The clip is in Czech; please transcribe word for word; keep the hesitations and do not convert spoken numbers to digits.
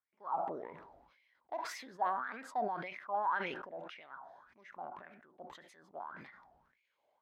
A půl. Oxyzán se nadechla a vykročila. Muž má pravdu, to přece zvládne.